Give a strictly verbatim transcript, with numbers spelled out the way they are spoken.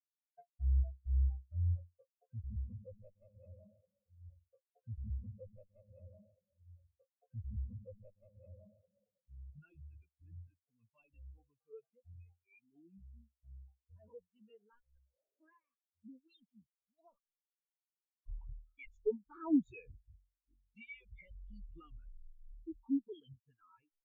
Nice of the princess to invite us over for a picnic, eh, Luigi? I hope you made lots of crap. Luigi, look. It's from Bowser. Dear Pesky Plumber, the Koopalings and I